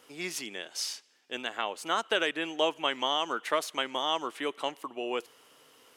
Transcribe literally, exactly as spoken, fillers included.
uneasiness in the house. Not that I didn't love my mom or trust my mom or feel comfortable with